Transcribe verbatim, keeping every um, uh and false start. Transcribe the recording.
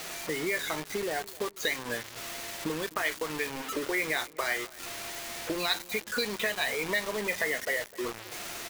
ไอ้เหี้ยครั้งที่แล้วโคตรเซ็งเลยมึงไม่ไปคนหนึ่งกูก็ยังอยากไปกูงัดที่ขึ้นแค่ไหนแม่งก็ไม่มีใครอยากไปอยากดู